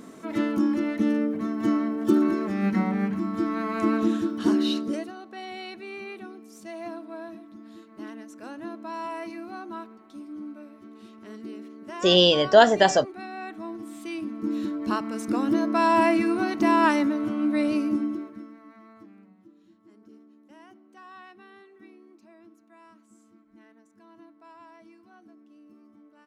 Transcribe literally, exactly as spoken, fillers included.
Hush, little baby, don't say a word. Nana's gonna buy you a mockingbird. And if that sí, de todas estas op- bird won't sing, Papa's gonna buy you a diamond ring.